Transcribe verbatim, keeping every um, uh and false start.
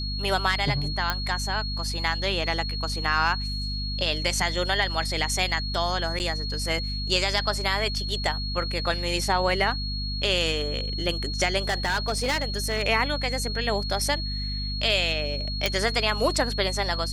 Mi mamá era la que Ujú. estaba en casa cocinando y era la que cocinaba el desayuno, el almuerzo y la cena todos los días. Entonces, y ella ya cocinaba de chiquita, porque con mi bisabuela eh, le enc- ya le encantaba cocinar. Entonces, es algo que a ella siempre le gustó hacer. Eh, entonces tenía mucha experiencia en la cocina.